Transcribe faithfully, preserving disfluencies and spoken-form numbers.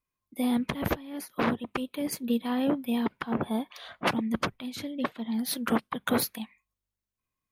The amplifiers or repeaters derive their power from the potential difference dropped across them.